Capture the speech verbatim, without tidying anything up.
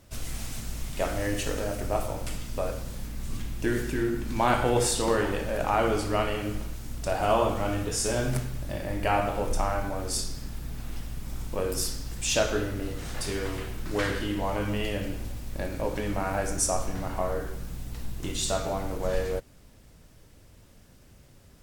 got married shortly after Bethel. But through through my whole story, I was running to hell and running to sin, and God the whole time was was shepherding me to where he wanted me, and, and opening my eyes and softening my heart each step along the way.